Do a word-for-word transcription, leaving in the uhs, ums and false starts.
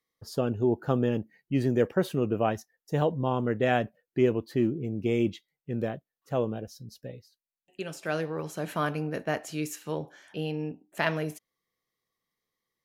son who will come in using their personal device to help mom or dad be able to engage in that telemedicine space. In Australia, we're also finding that that's useful in families